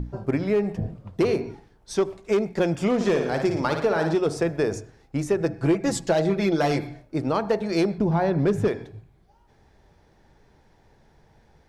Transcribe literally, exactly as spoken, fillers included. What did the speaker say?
brilliant day. So in conclusion, I think Michelangelo said this. He said the greatest tragedy in life is not that you aim too high and miss it.